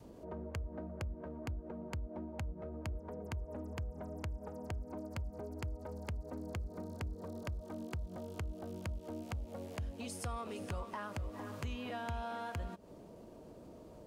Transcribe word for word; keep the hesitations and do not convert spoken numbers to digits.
You saw me go out the other night.